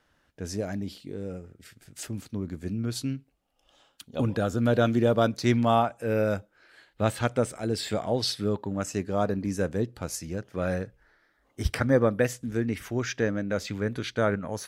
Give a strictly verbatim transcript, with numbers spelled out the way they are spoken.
dass sie eigentlich äh, fünf null gewinnen müssen. Ja, und da sind wir dann wieder beim Thema, äh, was hat das alles für Auswirkungen, was hier gerade in dieser Welt passiert, weil ich kann mir beim besten Willen nicht vorstellen, wenn das Juventus-Stadion aus,